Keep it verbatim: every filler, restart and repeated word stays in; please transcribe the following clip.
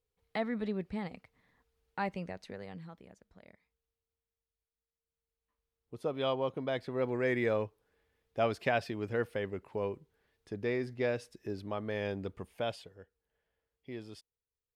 everybody would panic. I think that's really unhealthy as a player. What's up, y'all? Welcome back to Rebel Radio. That was Cassie with her favorite quote. Today's guest is my man, the professor. He is a